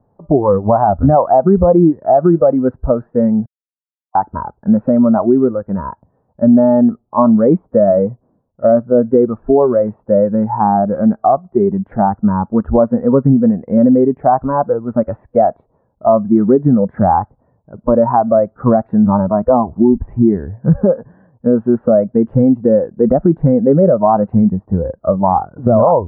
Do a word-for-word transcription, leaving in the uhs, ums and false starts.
Or what happened? No, everybody everybody was posting track map, and the same one that we were looking at. And then on race day, or the day before race day, they had an updated track map, which wasn't, it wasn't even an animated track map. It was like a sketch of the original track, but it had like corrections on it, like, oh, whoops here. It was just like, they changed it. They definitely changed, they made a lot of changes to it, a lot. So, oh,